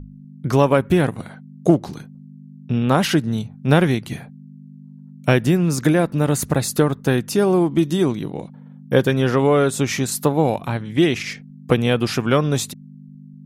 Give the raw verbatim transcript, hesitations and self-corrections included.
Глава первая. Куклы. Наши дни. Норвегия. Один взгляд на распростертое тело убедил его. Это не живое существо, а вещь по неодушевленности